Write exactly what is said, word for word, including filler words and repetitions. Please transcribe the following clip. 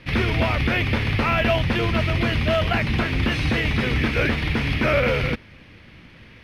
You are pink. I don't do nothing with electricity. Do you think? Yeah.